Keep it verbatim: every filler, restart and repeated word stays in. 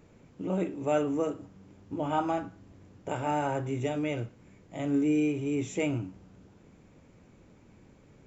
Lloyd Valberg, Mohamed Taha Haji Jamil and Lee Hee Seng